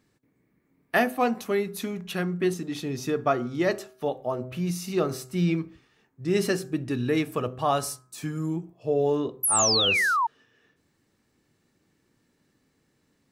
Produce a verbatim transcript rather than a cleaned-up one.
F one twenty-two Champions Edition is here, but yet for on P C on Steam, this has been delayed for the past two whole hours.